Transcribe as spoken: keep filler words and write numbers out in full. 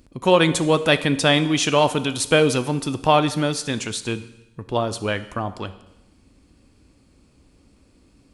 According to what they contained, we should offer to dispose of them to the parties most interested, replies Wegg promptly.